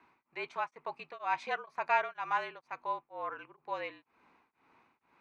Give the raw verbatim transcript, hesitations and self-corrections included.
De hecho, hace poquito, ayer lo sacaron, la madre lo sacó por el grupo del